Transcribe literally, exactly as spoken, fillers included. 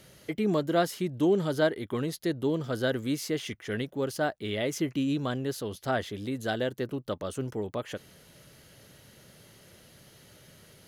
IIT Madras ही दोन हजार एकुणीस ते दोन हजार वीस ह्या शिक्षणीक वर्सा ए.आय.सी.टी.ई मान्य संस्था आशिल्ली जाल्यार तें तूं तपासून पळोवपाक शकता?